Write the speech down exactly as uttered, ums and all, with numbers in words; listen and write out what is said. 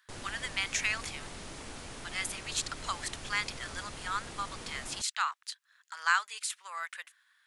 One of the men trailed him, but as they reached a post planted a little beyond the bubble tents, he stopped, allowed the explorer to advance.